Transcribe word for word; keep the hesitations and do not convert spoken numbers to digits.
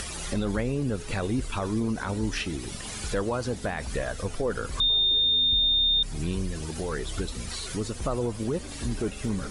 In the reign of Caliph Harun al-Rashid, there was at Baghdad a porter. Mean and laborious business, was a fellow of wit and good humor.